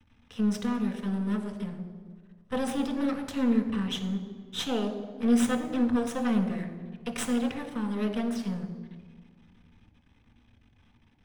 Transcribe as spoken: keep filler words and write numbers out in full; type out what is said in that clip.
King's daughter fell in love with him, but as he did not return her passion, she, in a sudden impulse of anger, excited her father against him.